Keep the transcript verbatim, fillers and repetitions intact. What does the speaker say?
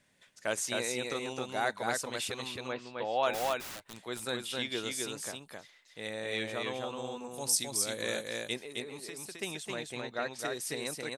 Os caras assim, assim entram num lugar, começam a mexer numa história, em coisas antigas, assim, assim, cara. É, eu já, eu não, já não, não consigo. consigo é, é, é, é, eu não sei se você tem isso, mas tem lugar que você entra